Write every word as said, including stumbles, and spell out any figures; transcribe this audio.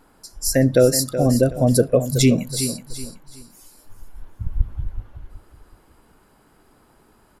centers on the concept of genius.